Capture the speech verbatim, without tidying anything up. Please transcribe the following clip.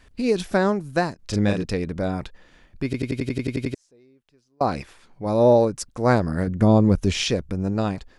He had found that to meditate about, because it saved his life, while all its glamour had gone with the ship in the night.